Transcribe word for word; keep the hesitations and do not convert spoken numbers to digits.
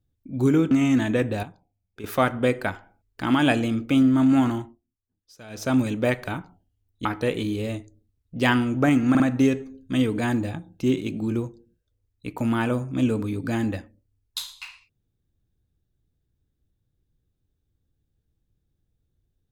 Gulu nen adada pi Fort Baker ka ma lalim piny ma munu Sir Samuel Baker omatte iye. Jang beng madit me Uganda tye i gulu i kumalo me lobo Uganda.